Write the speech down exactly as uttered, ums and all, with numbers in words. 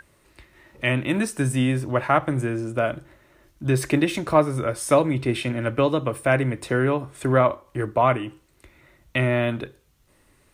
And in this disease, what happens is, is that this condition causes a cell mutation and a buildup of fatty material throughout your body. And